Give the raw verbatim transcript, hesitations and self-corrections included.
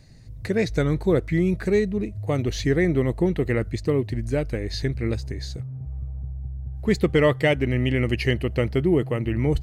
che restano ancora più increduli quando si rendono conto che la pistola utilizzata è sempre la stessa. Questo però accade nel millenovecentottantadue, quando il mostro